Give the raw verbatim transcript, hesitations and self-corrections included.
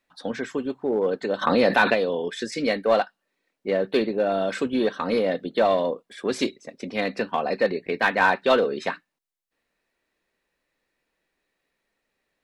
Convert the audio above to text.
从事数据库这个行业大概有十七年多了，也对这个数据行业比较熟悉，今天正好来这里给大家交流一下。